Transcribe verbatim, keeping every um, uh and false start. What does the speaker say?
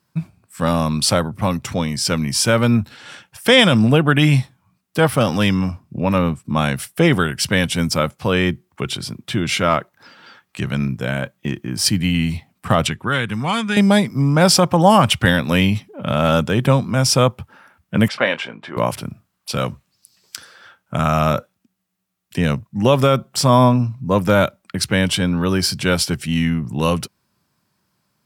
from Cyberpunk twenty seventy-seven. Phantom Liberty, definitely one of my favorite expansions I've played, which isn't too a shock, given that it is C D Projekt Red. And while they might mess up a launch, apparently, uh, they don't mess up an expansion too often. So, uh, you know, love that song, love that expansion. Really suggest if you loved